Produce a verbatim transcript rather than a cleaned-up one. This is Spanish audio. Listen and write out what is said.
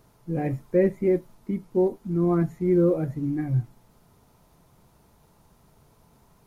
La especie tipo no ha sido asignada.